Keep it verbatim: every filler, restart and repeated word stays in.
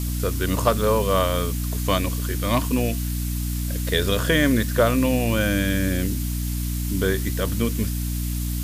קצת במיוחד לאור התקופה הנוכחית. אנחנו כאזרחים נתקלנו בהתאבנות